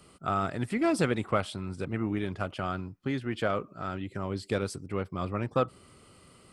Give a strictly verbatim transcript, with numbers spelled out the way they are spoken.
Uh, and if you guys have any questions that maybe we didn't touch on, please reach out. Uh, you can always get us at the Joyful Miles Running Club.